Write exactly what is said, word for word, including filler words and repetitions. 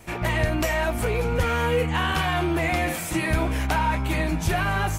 And every night I miss you. I can just